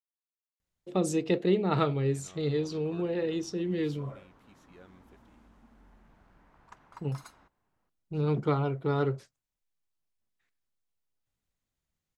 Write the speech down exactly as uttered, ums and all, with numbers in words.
Fazer que é treinar, mas em resumo é isso aí mesmo. Hum. Não, claro, claro.